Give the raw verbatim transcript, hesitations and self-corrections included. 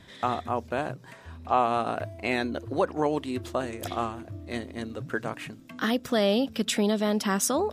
Uh, I'll bet. Uh, and what role do you play uh, in, in the production? I play Katrina Van Tassel,